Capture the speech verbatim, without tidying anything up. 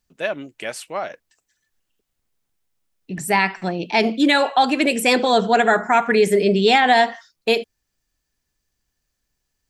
them, guess what? Exactly. And, you know, I'll give an example of one of our properties in Indiana. It